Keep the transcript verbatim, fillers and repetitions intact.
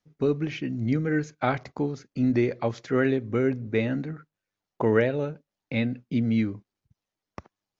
He published numerous articles in the "Australian Bird Bander", "Corella" and "Emu".